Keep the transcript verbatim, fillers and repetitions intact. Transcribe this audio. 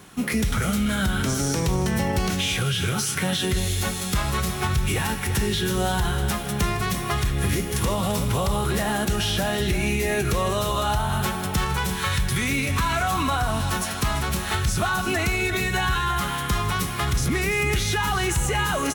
Про нас, що ж розкажи, як ти жила, від твого погляду шаліє голова, твій аромат звабний біда, змішалися